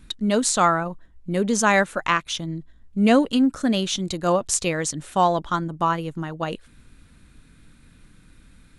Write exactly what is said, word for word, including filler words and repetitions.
no sorrow, no desire for action, no inclination to go upstairs and fall upon the body of my wife.